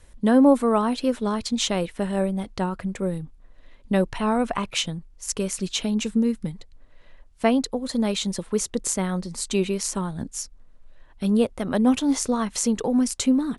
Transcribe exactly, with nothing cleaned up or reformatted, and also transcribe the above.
No more variety of light and shade for her in that darkened room. No power of action, scarcely change of movement. Faint alternations of whispered sound and studious silence. And yet that monotonous life seemed almost too much.